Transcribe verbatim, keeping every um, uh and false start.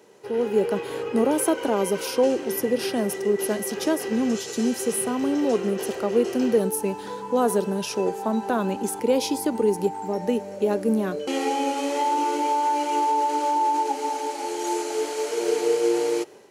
века. Но раз от раза шоу усовершенствуется. Сейчас в нем учтены все самые модные цирковые тенденции. Лазерное шоу, фонтаны, искрящиеся брызги, воды и огня.